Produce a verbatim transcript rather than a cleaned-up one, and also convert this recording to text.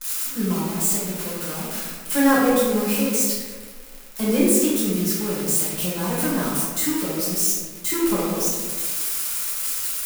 Mama, said the poor girl, for not making more haste. And in speaking these words, there came out of her mouth two roses, two pearls,